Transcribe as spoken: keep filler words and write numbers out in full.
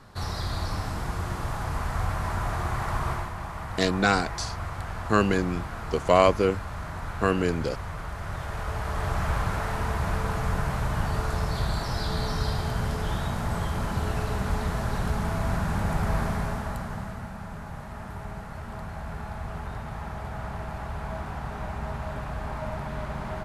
and not Herman the father, Herman the